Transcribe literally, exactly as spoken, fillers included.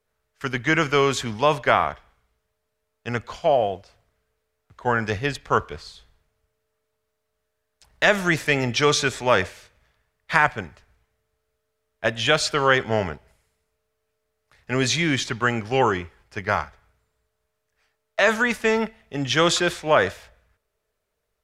for the good of those who love God and are called according to his purpose. Everything in Joseph's life happened at just the right moment and was used to bring glory to God. Everything in Joseph's life